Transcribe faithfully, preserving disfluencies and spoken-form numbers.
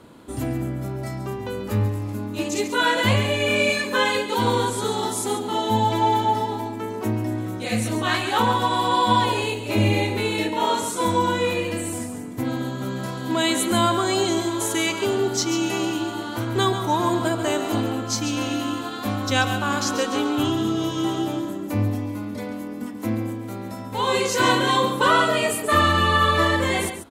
E te farei vaidoso, sou bom, que és o maior e que me possuis. Mas na manhã seguinte, não conta até vinte, te afasta de mim, pois já não vales nada.